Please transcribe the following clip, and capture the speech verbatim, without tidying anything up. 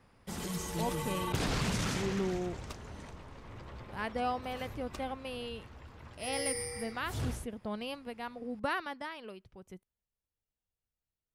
אוקיי, כאילו... עד היום העליתי יותר מאלף ומשהו סרטונים, וגם רובם עדיין לא התפוצץ.